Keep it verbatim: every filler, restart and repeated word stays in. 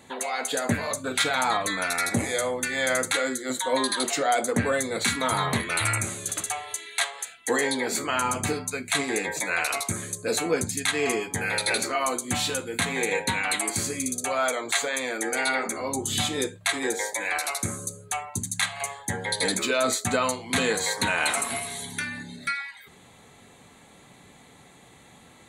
Watch out for the child now. Hell yeah, cause you're supposed to try to bring a smile now. Bring a smile to the kids now. That's what you did now. That's all you should have did now. You see what I'm saying now? Oh shit, this now. And just don't miss now.